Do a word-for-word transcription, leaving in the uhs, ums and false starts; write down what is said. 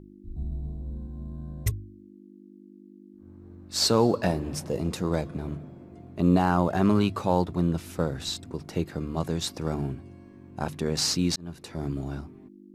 So ends the interregnum, and now Emily Kaldwin the First will take her mother's throne after a season of turmoil.